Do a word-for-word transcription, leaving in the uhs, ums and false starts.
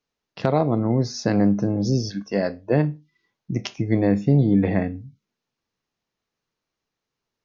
Kraḍ n wussan n temsizzelt i iɛeddan deg tegnatin yelhan.